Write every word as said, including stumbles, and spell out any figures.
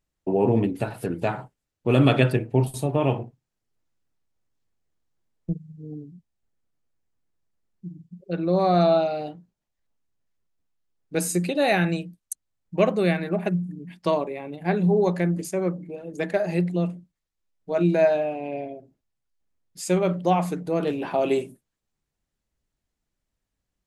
دوروه من تحت لتحت، ولما جت الفرصة ضربه. اللي هو بس كده يعني، برضه يعني الواحد محتار، يعني هل هو كان بسبب ذكاء هتلر، ولا بسبب ضعف الدول اللي حواليه؟